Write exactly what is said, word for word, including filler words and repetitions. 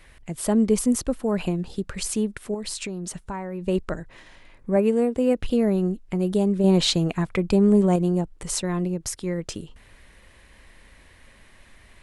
At some distance before him, he perceived four streams of fiery vapor, regularly appearing and again vanishing after dimly lighting up the surrounding obscurity.